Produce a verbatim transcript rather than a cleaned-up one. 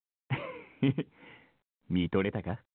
見とれたか？